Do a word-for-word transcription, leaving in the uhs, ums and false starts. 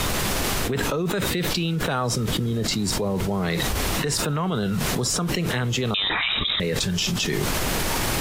With over fifteen thousand communities worldwide, this phenomenon was something Angie and I pay attention to.